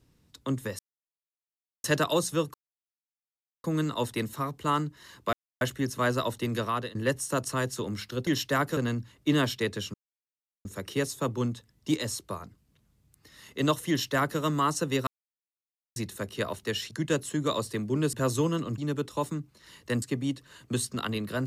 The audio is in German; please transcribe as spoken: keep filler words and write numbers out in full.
und Westen. Das hätte Auswirkungen auf den Fahrplan, beispielsweise auf den gerade in letzter Zeit so umstritten stärkeren innerstädtischen Verkehrsverbund, die S-Bahn. In noch viel stärkerem Maße wäre Transitverkehr auf der Schiene. Güterzüge aus dem Bundespersonen- und Schiene betroffen, denn das Gebiet müssten an den Grenzen